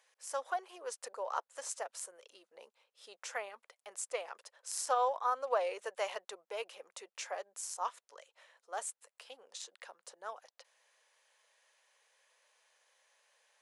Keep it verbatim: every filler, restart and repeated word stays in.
So when he was to go up the steps in the evening, he tramped and stamped so on the way that they had to beg him to tread softly, lest the king should come to know it.